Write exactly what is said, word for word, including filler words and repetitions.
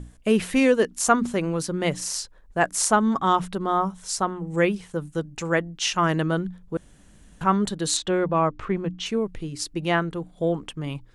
A fear that something was amiss, that some aftermath, some wraith of the dread Chinaman would come to disturb our premature peace began to haunt me.